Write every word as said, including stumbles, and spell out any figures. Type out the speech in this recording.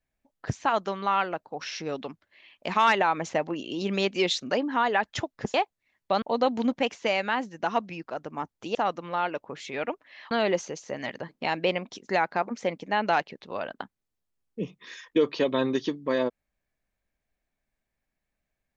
Kısa adımlarla koşuyordum. E, hala mesela bu yirmi yedi yaşındayım. Hala çok kısa. Bana o da bunu pek sevmezdi. Daha büyük adım at diye. Kısa adımlarla koşuyorum. Bana öyle seslenirdi. Yani benim lakabım seninkinden daha kötü bu arada. Yok ya, bendeki bayağı